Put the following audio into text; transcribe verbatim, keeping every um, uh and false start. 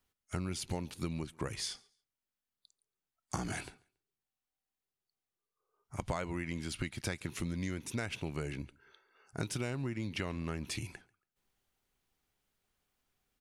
and respond to them with grace. Amen. Our Bible readings this week are taken from the New International Version, and today I'm reading John nineteen.